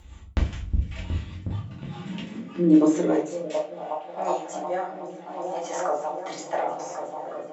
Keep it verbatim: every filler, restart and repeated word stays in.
Не посылайте. Не тебя, я тебе сказал триста раз.